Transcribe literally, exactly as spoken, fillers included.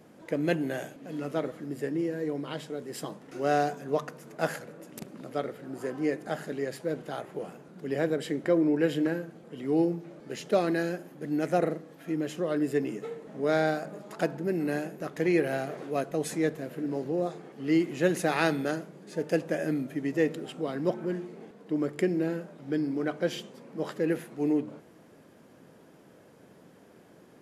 كملنا النظر في الميزانية يوم عشرة ديسمبر، والوقت تأخرت، النظر في الميزانية تأخر لأسباب تعرفوها، ولهذا باش نكونوا لجنة اليوم باش تعنى بالنظر في مشروع الميزانية وتقدم لنا تقريرها وتوصيتها في الموضوع لجلسة عامة ستلتئم في بداية الأسبوع المقبل تمكننا من مناقشة مختلف بنود